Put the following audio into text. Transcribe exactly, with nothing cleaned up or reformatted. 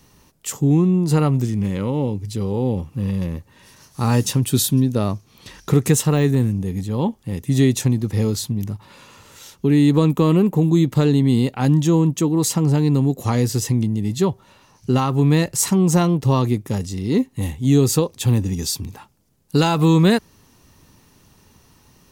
좋은 사람들이네요. 그죠? 네. 아, 참 좋습니다. 그렇게 살아야 되는데, 그죠? 네, 디제이 천이도 배웠습니다. 우리 이번 거는 공구이팔 님이 안 좋은 쪽으로 상상이 너무 과해서 생긴 일이죠. 라붐의 상상 더하기까지 네, 이어서 전해드리겠습니다. 라붐의